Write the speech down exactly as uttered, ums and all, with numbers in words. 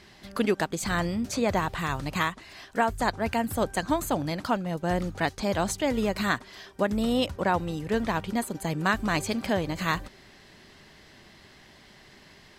คุณอยู่กับดิฉันชยดาพาวนะคะเราจัดรายการสดจากห้องส่งในนครเมลเบิร์นประเทศออสเตรเลียค่ะวันนี้เรามีเรื่องราวที่น่าสนใจมากมายเช่นเคยนะคะ